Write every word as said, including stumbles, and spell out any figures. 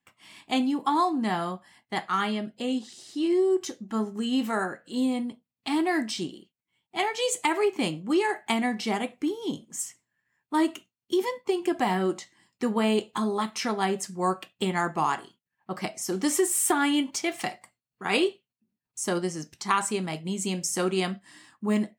And you all know that I am a huge believer in energy. Energy is everything. We are energetic beings. Like, even think about the way electrolytes work in our body. Okay, so this is scientific, right? So this is potassium, magnesium, sodium. When